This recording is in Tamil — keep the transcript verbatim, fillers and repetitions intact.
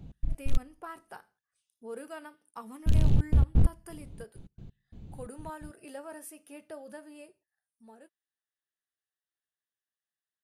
தேவன் பார்த்தான். ஒரு கணம் அவனுடைய உள்ளம் தத்தளித்தது. கொடும்பாளூர் இளவரசி கேட்ட உதவியை மறு